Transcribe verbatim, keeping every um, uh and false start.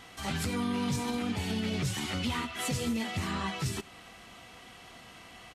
Piazze, mercati.